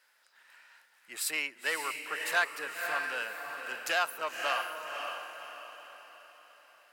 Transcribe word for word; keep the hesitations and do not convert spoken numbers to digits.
You see, they were protected from the, the death of the